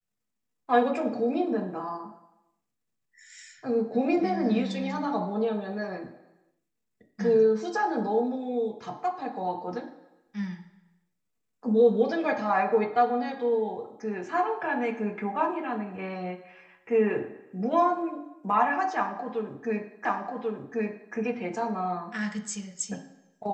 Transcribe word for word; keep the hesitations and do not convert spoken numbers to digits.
아, 이거 좀 고민된다. 아, 그 고민되는 이유 중에 하나가 음, 뭐냐면은, 음, 그 후자는 너무 답답할 것 같거든? 음, 그 뭐, 모든 걸 다 알고 있다곤 해도, 그 사람 간의 그 교감이라는 게, 그, 무언 말을 하지 않고도, 그, 않고도, 그, 그게 되잖아. 아, 그치, 그치.